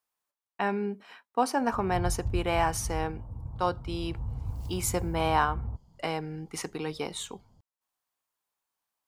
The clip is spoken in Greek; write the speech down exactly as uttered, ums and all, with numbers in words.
Εμ, πώς ενδεχομένως επηρέασε το ότι είσαι μεα, εμ, τις επιλογές σου?